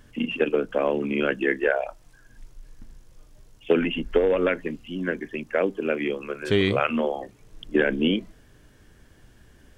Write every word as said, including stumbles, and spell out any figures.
Justicia de los Estados Unidos ayer ya solicitó a la Argentina que se incaute el avión venezolano sí. iraní